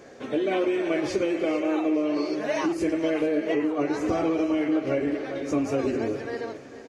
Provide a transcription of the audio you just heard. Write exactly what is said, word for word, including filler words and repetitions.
എല്ലാവരെയും മനുഷ്യരായി കാണുക എന്നുള്ളതാണ് ഈ സിനിമയുടെ ഒരു അടിസ്ഥാനപരമായിട്ടുള്ള കാര്യം സംസാരിക്കുന്നത്.